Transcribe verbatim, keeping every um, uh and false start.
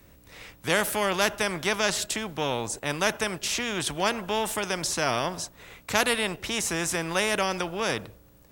Therefore, let them give us two bulls, and let them choose one bull for themselves, cut it in pieces, and lay it on the wood.